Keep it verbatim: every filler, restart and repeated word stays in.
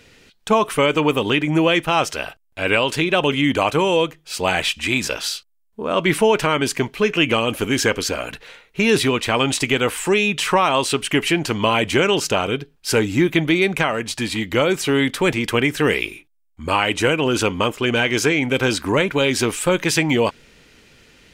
Talk further with a Leading the Way pastor at l t w dot org slash Jesus. Well, before time is completely gone for this episode, here's your challenge to get a free trial subscription to My Journal started so you can be encouraged as you go through twenty twenty-three. My Journal is a monthly magazine that has great ways of focusing your